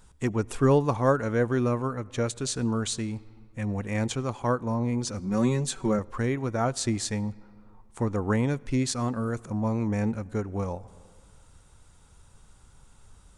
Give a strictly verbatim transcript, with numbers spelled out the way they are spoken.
It would thrill the heart of every lover of justice and mercy, and would answer the heart longings of millions who have prayed without ceasing for the reign of peace on earth among men of good will.